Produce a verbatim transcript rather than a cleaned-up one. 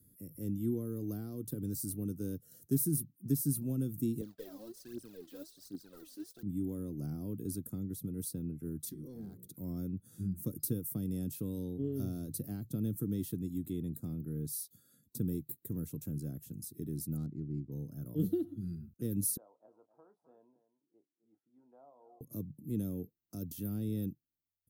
and you are allowed to, I mean, this is one of the, this is, this is one of the imbalances and injustices in our system. You are allowed as a congressman or senator to oh. act on, mm. f- to financial, mm. uh, to act on information that you gain in Congress to make commercial transactions. It is not illegal at all. Mm. And so as a person, if you know, a, you know, a giant